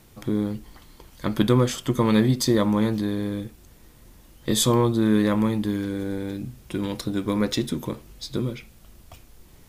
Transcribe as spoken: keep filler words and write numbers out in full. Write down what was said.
Un peu, un peu dommage, surtout qu'à mon avis, tu sais, il y a moyen de... Il y a sûrement de, il y a moyen de, de montrer de beaux matchs et tout, quoi. C'est dommage.